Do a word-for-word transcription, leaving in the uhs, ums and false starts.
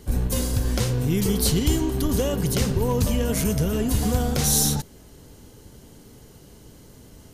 И летим туда, где боги ожидают нас.